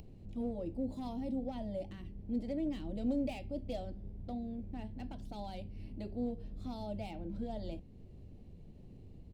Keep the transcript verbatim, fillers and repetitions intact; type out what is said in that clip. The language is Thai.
โอ้ยกูคอให้ทุกวันเลยอะมึงจะได้ไม่เหงาเดี๋ยวมึงแดกก๋วยเตี๋ยวตรงหน้าปากซอยเดี๋ยวกูคอแดกเป็นเพื่อนเลย